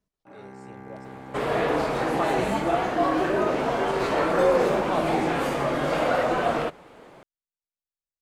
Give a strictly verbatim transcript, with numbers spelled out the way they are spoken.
eh, siempre va a ser mejor.